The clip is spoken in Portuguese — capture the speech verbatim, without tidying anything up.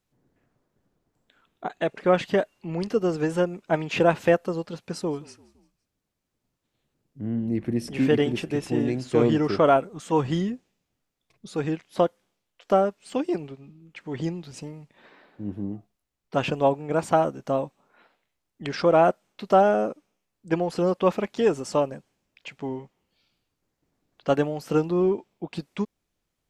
Ah, é porque eu acho que é- muitas das vezes a, a mentira afeta as outras pessoas. Hum, e por isso que, e por Diferente isso que, tipo, desse nem sorrir ou tanto. chorar. O sorrir, o sorrir só tu tá sorrindo, tipo, rindo, assim, Uhum. tá achando algo engraçado e tal. E o chorar, tu tá demonstrando a tua fraqueza só, né? Tipo, tu tá demonstrando o que tu